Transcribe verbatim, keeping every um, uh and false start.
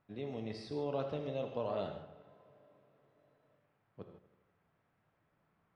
علمني السورة من القرآن.